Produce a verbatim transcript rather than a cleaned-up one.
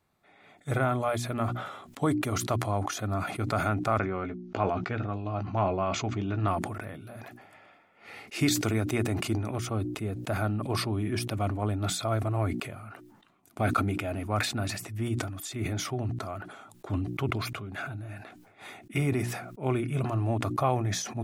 Eräänlaisena poikkeustapauksena, jota hän tarjoili pala kerrallaan maalla asuville naapureilleen. Historia tietenkin osoitti, että hän osui ystävän valinnassa aivan oikeaan, vaikka mikään ei varsinaisesti viitannut siihen suuntaan, kun tutustuin häneen. Edith oli ilman muuta kaunis,